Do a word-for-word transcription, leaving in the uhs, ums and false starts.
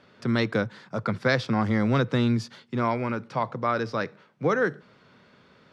to make a, a confession on here. And one of the things, you know, I want to talk about is like, what are